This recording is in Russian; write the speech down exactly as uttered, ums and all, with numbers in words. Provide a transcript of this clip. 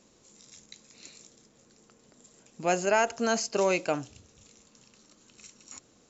возврат к настройкам